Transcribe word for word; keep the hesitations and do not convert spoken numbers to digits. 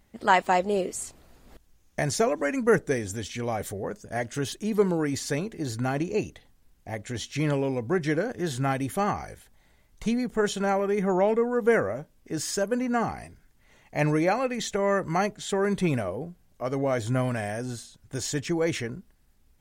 Live five News. And celebrating birthdays this July fourth, actress Eva Marie Saint is ninety-eight. Actress Gina Lollobrigida is ninety-five. T V personality Geraldo Rivera is seventy-nine. And reality star Mike Sorrentino, otherwise known as The Situation,